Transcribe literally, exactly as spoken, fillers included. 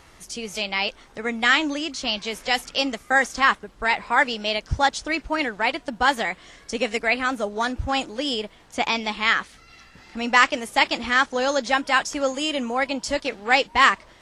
Tuesday night, there were nine lead changes just in the first half, but Brett Harvey made a clutch three-pointer right at the buzzer to give the Greyhounds a one-point lead to end the half. Coming back in the second half, Loyola jumped out to a lead and Morgan took it right back.